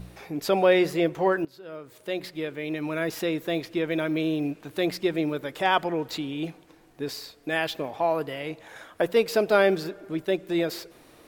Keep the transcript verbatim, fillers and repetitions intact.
in some ways, the importance of Thanksgiving, and when I say Thanksgiving, I mean the Thanksgiving with a capital T, this national holiday. I think sometimes we think this